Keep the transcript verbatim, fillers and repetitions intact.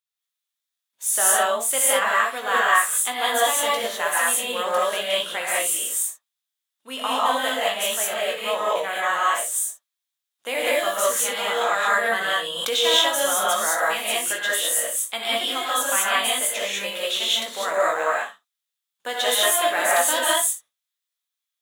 So, sit back, relax, and let's dive into the fascinating world of banking crises. We all know that banks play a big role in our lives. They're the folks who handle our hard-earned money, dish out those loans for our fancy purchases, and even help us finance that dream vacation to Bora Bora. But just like the rest of us,